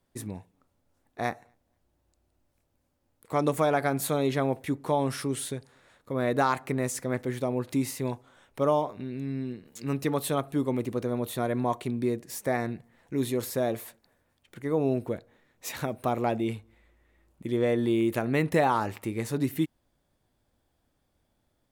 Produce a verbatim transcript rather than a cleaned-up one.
Eh, quando fai la canzone diciamo più conscious come Darkness, che a me è piaciuta moltissimo, però mh, non ti emoziona più come ti poteva emozionare Mockingbird, Stan, Lose Yourself, perché comunque si parla di, di livelli talmente alti che sono difficili